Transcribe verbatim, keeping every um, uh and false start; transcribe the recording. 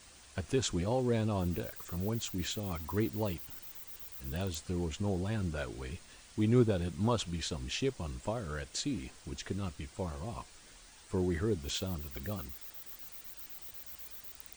At this we all ran on deck, from whence we saw a great light, and as there was no land that way, we knew that it must be some ship on fire at sea, which could not be far off, for we heard the sound of the gun.